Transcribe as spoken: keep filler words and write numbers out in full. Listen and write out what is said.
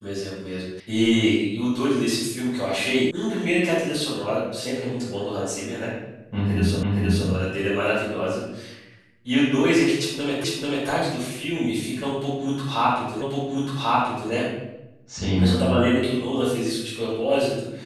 Um exemplo mesmo. E e o doido desse filme que eu achei, um primeiro que a trilha sonora sempre é muito bom do Hans Zimmer, né. A trilha so trilha sonora dele é maravilhosa. E o dois é que, tipo, na me tipo, na metade do filme fica um pouco muito rápido, um pouco muito rápido, né. Mas eu estava lendo que o Nolan fez isso de propósito